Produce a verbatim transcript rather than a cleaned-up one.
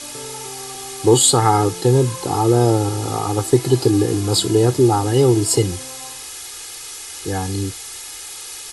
بص، هعتمد على على فكرة المسؤوليات اللي عليا والسن. يعني